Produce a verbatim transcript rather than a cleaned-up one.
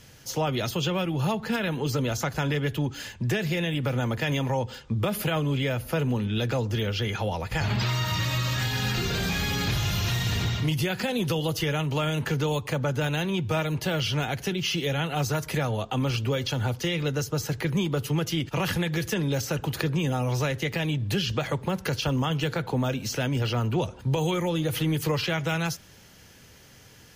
سڵاوی ئاسۆ و هاوکارم ئوزم یاساکتان لێبێت و دەرهێنەری بەرنامەکانی ئەمڕۆ بەفرا و نوریە فەرمون لەگەڵ درێژەی هەواڵەکان. میدیاکانی دەوڵەتی ئێران بڵاوێن کردەوە کە بەدانانی بارمتە ژنە ئەکتەریکی ئێران ئازاد کراوە. ئەمەش دوای چەند هەفتەیەک لە دەست بەسەرکردنی بە تومەتی ڕەخنەگرتن لە سەرکوتکردنی ناڕەزایەتیەکانی دژ بە حکومەت کە چەند مانگێکە کۆماری ئیسلامی هەژاندووە. بەهۆی ڕۆڵی لە فیلمی فرۆشیار داناست